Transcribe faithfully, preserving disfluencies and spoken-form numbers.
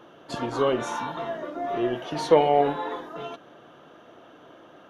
utilisons ici et qui sont